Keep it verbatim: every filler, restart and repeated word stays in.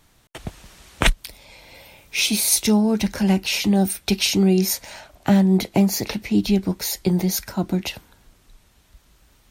She stored a collection of dictionaries and encyclopedia books in this cupboard.